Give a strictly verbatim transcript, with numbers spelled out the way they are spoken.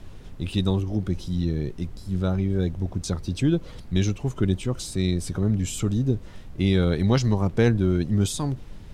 et qui est dans ce groupe et qui, euh, et qui va arriver avec beaucoup de certitude. Mais je trouve que les Turcs, c'est, c'est quand même du solide. Et, euh, et moi, je me rappelle, de, il me semble